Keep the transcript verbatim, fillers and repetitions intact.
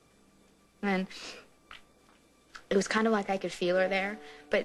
And it was kind of like I could feel her there, but